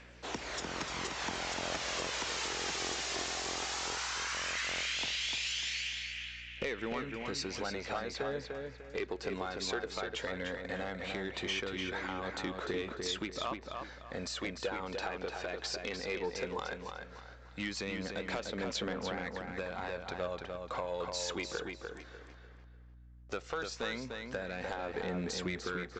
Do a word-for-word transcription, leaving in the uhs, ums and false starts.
Hey everyone, hey everyone, this is Lenny Kaiser, Ableton Live certified trainer, and I'm here to show you how to create sweep up and sweep down type effects in Ableton Live using a custom instrument rack that I have developed called Sweeper. The first thing that I have in Sweeper